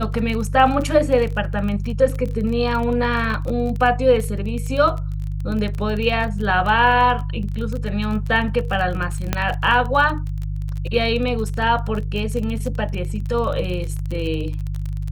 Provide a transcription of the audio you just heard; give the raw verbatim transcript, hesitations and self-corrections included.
lo que me gustaba mucho de ese departamentito es que tenía una, un patio de servicio donde podías lavar, incluso tenía un tanque para almacenar agua, y ahí me gustaba porque es en ese patiecito, este,